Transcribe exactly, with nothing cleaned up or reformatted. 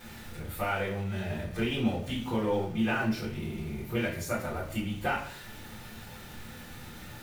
per fare un primo piccolo bilancio di quella che è stata l'attività